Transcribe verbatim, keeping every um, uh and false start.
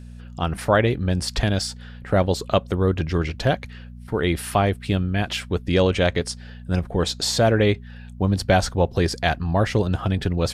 On Friday, men's tennis travels up the road to Georgia Tech for a five p.m. match with the Yellow Jackets. And then, of course, Saturday, women's basketball plays at Marshall in Huntington, West